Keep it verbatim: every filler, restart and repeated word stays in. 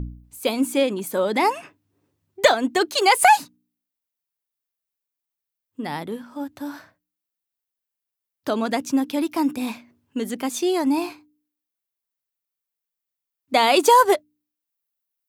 先生に相談？どんと来なさい。なるほど。友達の距離感って難しいよね。大丈夫。